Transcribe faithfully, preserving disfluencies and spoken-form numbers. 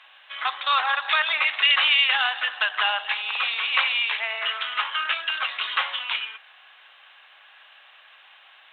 अब तो हर पल ही तेरी याद सताती है।